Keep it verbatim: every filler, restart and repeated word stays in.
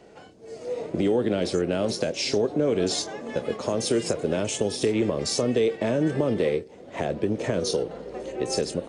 The organizer announced at short notice that the concerts at the National Stadium on Sunday and Monday had been canceled. It says